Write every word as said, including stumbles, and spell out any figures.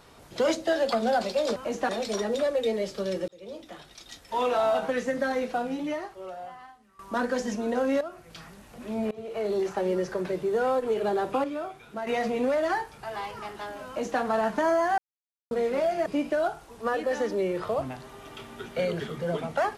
Todo esto es de cuando era pequeña. Esta, ¿eh? Que ya a mí ya me viene esto desde pequeñita. Hola. Presenta a mi familia. Hola. Marcos es mi novio. Y él también es competidor, mi gran apoyo. María es mi nuera. Hola, encantado. Está embarazada. Bebé, Tito. Marcos es mi hijo. El futuro papá.